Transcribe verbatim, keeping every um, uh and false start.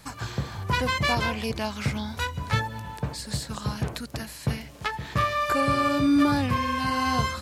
de parler d'argent. Ce sera tout à fait comme à l'heure